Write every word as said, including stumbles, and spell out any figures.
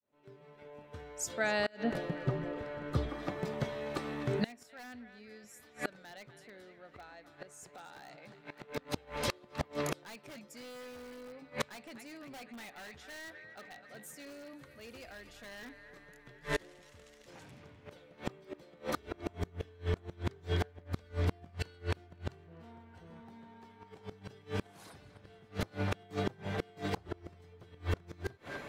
Spread. Next round, use the medic to revive the spy. I could do, I could do like my archer. Okay, let's do Lady Archer.